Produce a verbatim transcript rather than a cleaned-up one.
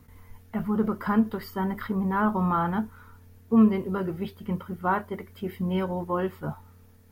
Er wurde bekannt durch seine Kriminalromane um den übergewichtigen Privatdetektiv Nero Wolfe.